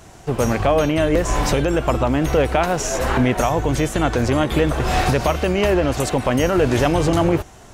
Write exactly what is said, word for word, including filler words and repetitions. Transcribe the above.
Supermercado Avenida diez, soy del departamento de cajas y mi trabajo consiste en atención al cliente. De parte mía y de nuestros compañeros les deseamos una muy